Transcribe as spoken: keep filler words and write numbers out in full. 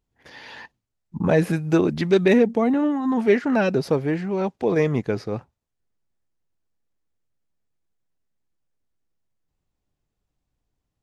Mas do- de bebê reborn eu não, não vejo nada, eu só vejo é, polêmica só.